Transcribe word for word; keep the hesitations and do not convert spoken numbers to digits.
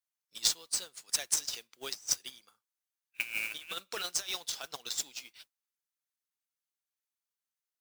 你说政府在之前不会使力吗？你们不能再用传统的数据。